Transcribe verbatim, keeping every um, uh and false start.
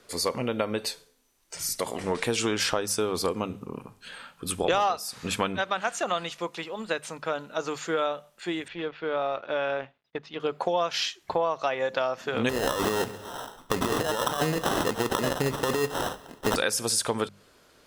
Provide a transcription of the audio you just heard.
Was soll man denn damit? Das ist doch auch nur Casual-Scheiße. Was soll man... Wozu braucht ja, man das? Ich mein, man hat es ja noch nicht wirklich umsetzen können. Also für, für, für, für äh, jetzt ihre Core, Core-Reihe dafür. Nee, also... Das erste, was jetzt kommen wird,